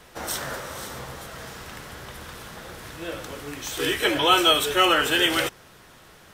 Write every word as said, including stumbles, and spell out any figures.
So you can blend those colors any way.